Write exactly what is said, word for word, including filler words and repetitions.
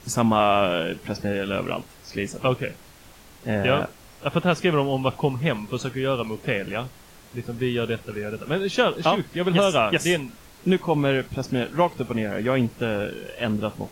samma pressmeddelande överallt. Okej. Okay. Eh. Ja. För att här skriver de om vad kom hem försöker göra mot Telia. Liksom vi gör detta, vi gör detta. Men kör, ja. shoot, jag vill yes, höra. Yes. Det är en... Nu kommer pressmeddelandet rakt upp och ner. Jag har inte ändrat något